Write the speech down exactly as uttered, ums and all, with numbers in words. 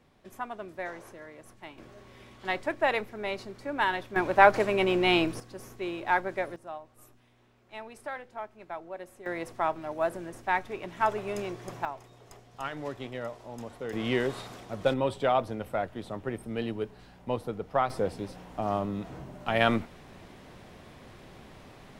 and some of them very serious pain. And I took that information to management without giving any names, just the aggregate results. And we started talking about what a serious problem there was in this factory and how the union could help. I'm working here almost thirty years. I've done most jobs in the factory, so I'm pretty familiar with most of the processes. Um, I am